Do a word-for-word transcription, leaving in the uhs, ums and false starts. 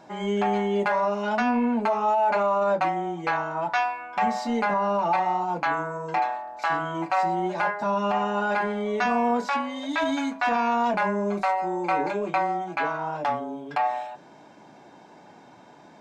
Irang warabia Ishiragu Chichi atari no shicha no sukui gari